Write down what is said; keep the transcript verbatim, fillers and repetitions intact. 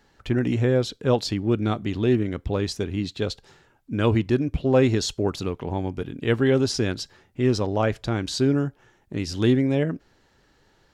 opportunity he has, else he would not be leaving a place that he's just, no, he didn't play his sports at Oklahoma, but in every other sense, he is a lifetime Sooner, and he's leaving there.